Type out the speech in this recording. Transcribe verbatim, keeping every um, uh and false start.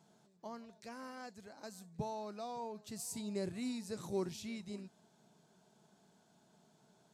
آنقدر از بالا که سینه ریز خورشید این